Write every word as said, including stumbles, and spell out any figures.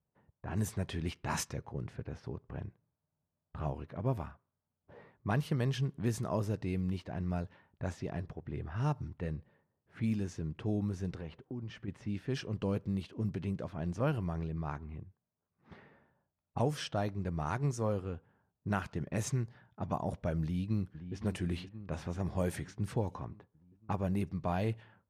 dann ist natürlich das der Grund für das Sodbrennen. Traurig, aber wahr. Manche Menschen wissen außerdem nicht einmal, dass sie ein Problem haben, denn viele Symptome sind recht unspezifisch und deuten nicht unbedingt auf einen Säuremangel im Magen hin. Aufsteigende Magensäure nach dem Essen, aber auch beim Liegen, ist natürlich das, was am häufigsten vorkommt. Aber nebenbei